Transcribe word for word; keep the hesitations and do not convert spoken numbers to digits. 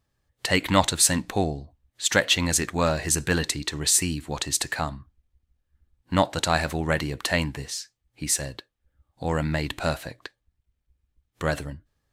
Take not of Saint Paul, stretching as it were his ability to receive what is to come. Not that I have already obtained this, he said, or am made perfect. Brethren,